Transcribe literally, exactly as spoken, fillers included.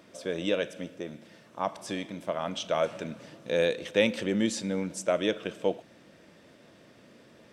dass wir hier jetzt mit dem Abzügen veranstalten. Ich denke, wir müssen uns da wirklich fokussieren.